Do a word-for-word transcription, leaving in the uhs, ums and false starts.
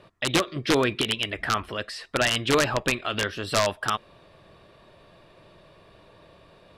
I don't enjoy getting into conflicts, but I enjoy helping others resolve conflicts.